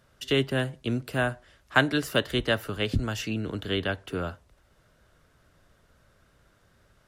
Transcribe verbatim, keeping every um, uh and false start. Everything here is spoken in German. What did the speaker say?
Angestellter, Imker, Handelsvertreter für Rechenmaschinen und Redakteur.